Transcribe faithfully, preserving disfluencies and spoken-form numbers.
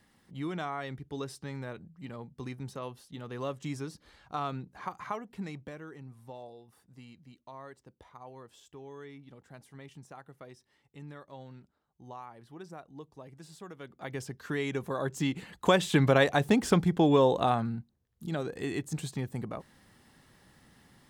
you and I and people listening that, you know, believe themselves, you know, they love Jesus, um, how how can they better involve the the art, the power of story, you know, transformation, sacrifice in their own lives? What does that look like? This is sort of a, I guess, a creative or artsy question, but I, I think some people will, um, you know, it, it's interesting to think about.